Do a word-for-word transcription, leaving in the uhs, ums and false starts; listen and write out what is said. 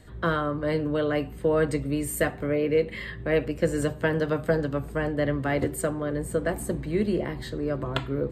Um, and we're like four degrees separated, right? Because it's a friend of a friend of a friend that invited someone. And so that's the beauty actually of our group.